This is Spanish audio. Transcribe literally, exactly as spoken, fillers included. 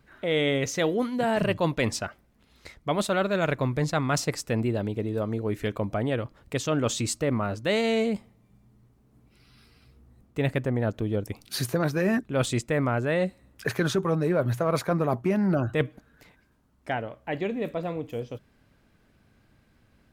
Eh, segunda recompensa. Vamos a hablar de la recompensa más extendida, mi querido amigo y fiel compañero, que son los sistemas de... Tienes que terminar tú, Jordi. ¿Sistemas de...? Los sistemas de... Es que no sé por dónde ibas, me estaba rascando la pierna. De... Claro, a Jordi le pasa mucho eso.